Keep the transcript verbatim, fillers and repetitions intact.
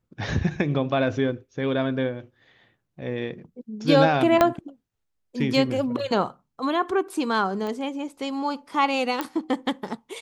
en comparación, seguramente. Eh, entonces, Yo nada, creo que, sí, sí, yo que, perdón. bueno, un aproximado, no sé si estoy muy carera,